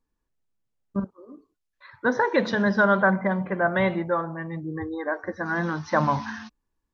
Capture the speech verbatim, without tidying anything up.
Mhm. Lo sai che ce ne sono tanti anche da me di dolmeni e di meniere, anche se noi non siamo